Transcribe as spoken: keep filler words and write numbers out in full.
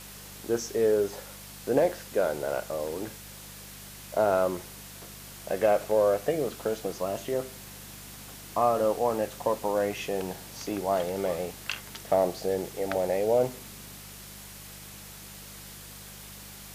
this is the next gun that I owned. Um, I got for, I think it was Christmas last year. Auto Ordnance Corporation C Y M A Thompson M one A one.